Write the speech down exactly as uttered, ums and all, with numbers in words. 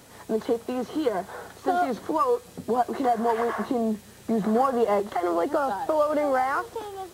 And then take these here. Since so, these float, what, we can have more, we can use more of the eggs. Kind of like a floating raft.